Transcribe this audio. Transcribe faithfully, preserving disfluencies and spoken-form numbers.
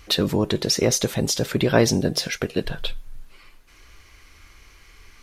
wurde das erste Fenster für die Reisenden zersplittert.